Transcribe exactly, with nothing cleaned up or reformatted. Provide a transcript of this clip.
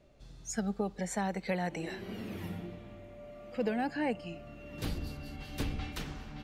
सबको प्रसाद खिला दिया, खुद ना खाएगी।